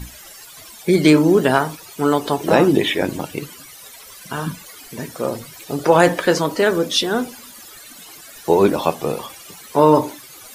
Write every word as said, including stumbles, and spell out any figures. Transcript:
Il est où, là? On l'entend pas? Là, il est chez Anne-Marie. Ah, d'accord. On pourra être présenté à votre chien? Oh, il aura peur. Oh.